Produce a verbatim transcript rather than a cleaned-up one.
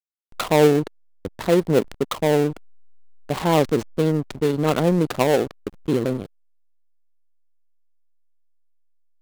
cold, the pavements were cold, the houses seemed to be not only cold, but feeling it.